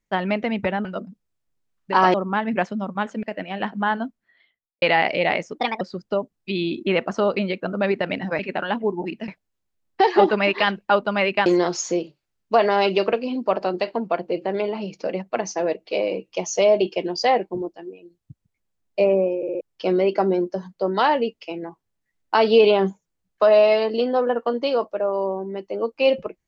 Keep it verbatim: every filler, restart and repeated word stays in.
Totalmente mi pierna dándome. De paso Ay, normal, mis brazos normal, se me tenían las manos. Era, era eso, tremendo susto. Y, y de paso inyectándome vitaminas, me quitaron las burbujitas. Automedicando, automedicando. no sé. Bueno, eh, yo creo que es importante compartir también las historias para saber qué, qué hacer y qué no hacer, como también eh, qué medicamentos tomar y qué no. Ay, Irian, fue lindo hablar contigo, pero me tengo que ir porque